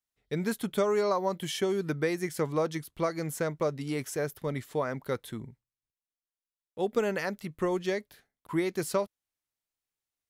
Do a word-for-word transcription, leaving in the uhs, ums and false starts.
In this tutorial I want to show you the basics of Logic's plugin sampler the E X S twenty-four M K two. Open an empty project, create a soft